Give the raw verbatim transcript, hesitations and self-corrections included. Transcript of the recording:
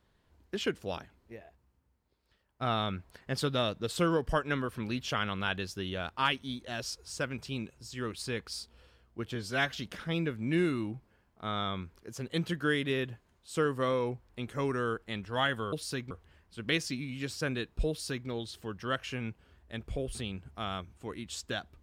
It should fly. Yeah. Um, and so the, the servo part number from Leadshine on that is the uh, I E S seventeen oh six, which is actually kind of new. Um, it's an integrated servo, encoder, and driver pulse signal. So basically, you just send it pulse signals for direction and pulsing uh, for each step.